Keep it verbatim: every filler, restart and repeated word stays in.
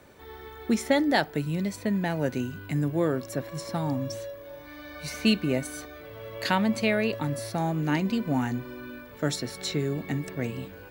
We send up a unison melody in the words of the Psalms. Eusebius, Commentary on Psalm ninety-one, verses two and three.